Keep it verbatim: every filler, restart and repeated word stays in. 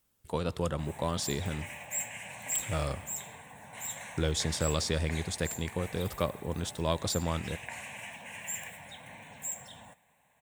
koita tuoda mukaan siihen. Öö, löysin sellaisia hengitystekniikoita, jotka onnistu laukaisemaan